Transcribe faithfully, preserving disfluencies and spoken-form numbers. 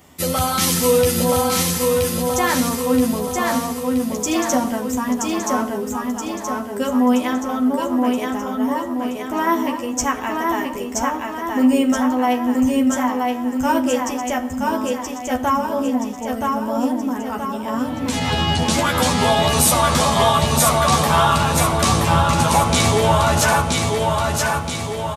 cha nó coi như một cha nó coi như một chi trong đồng sai chi trong đồng sai chi trong cứ môi ăn con cứ môi ăn con đó qua hay cái chặt à cái cái chặt à cái người mang lại người mang lại có cái chi chậm có cái chi chậm tao có cái chi chậm tao mới mà còn gì đó